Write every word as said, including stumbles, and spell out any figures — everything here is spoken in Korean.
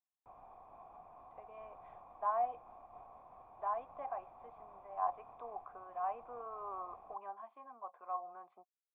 되게 나이 나이대가 있으신데 아직도 그 라이브 공연 하시는 거 들어보면 진